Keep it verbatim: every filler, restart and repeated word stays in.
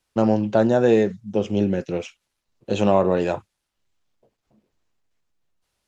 Una montaña de dos mil metros. Es una barbaridad.